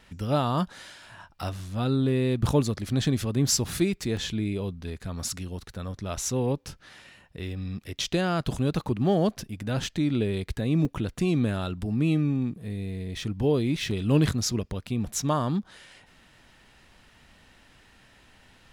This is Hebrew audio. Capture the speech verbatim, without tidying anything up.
סדרה, אבל uh, בכל זאת, לפני שנפרדים סופית, יש לי עוד uh, כמה סגירות קטנות לעשות. Um, את שתי התוכניות הקודמות הקדשתי לקטעים מוקלטים מהאלבומים uh, של בוי, שלא נכנסו לפרקים עצמם,